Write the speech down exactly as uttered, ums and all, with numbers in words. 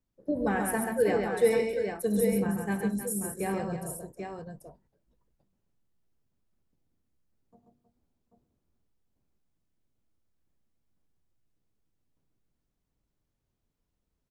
不马上治疗追，真是马上死掉的那种，死掉的那种。